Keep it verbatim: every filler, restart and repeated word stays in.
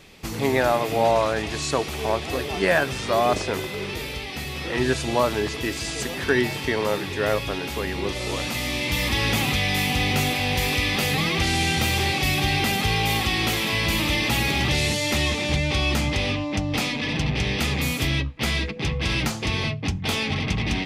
hanging on the wall, and you're just so pumped, like, yeah, this is awesome. And you just love it. It's, it's just a crazy feeling of adrenaline. It's what you live for.